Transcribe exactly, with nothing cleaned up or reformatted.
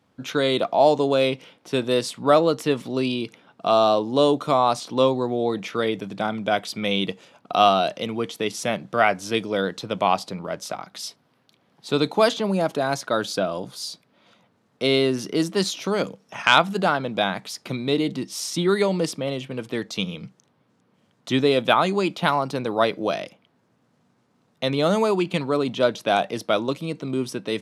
trade all the way to this relatively uh, low-cost, low-reward trade that the Diamondbacks made, uh, in which they sent Brad Ziegler to the Boston Red Sox. So the question we have to ask ourselves is, is this true? Have the Diamondbacks committed serial mismanagement of their team? Do they evaluate talent in the right way? And the only way we can really judge that is by looking at the moves that they've